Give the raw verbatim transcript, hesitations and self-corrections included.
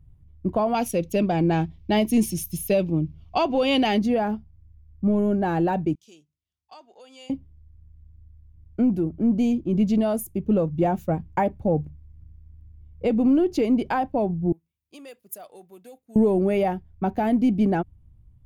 nke ọnwa Septemba na nineteen sixty-seven. Ọ bụ onye Naịjirịa mụrụ n'ala Bekee. Ọ bụ onye ndụ ndị Indigenous People of Biafra I P O B. Ebumnuche ndị I P O B bụ imepụta obodo kwụrụ onwe ya maka ndị bi na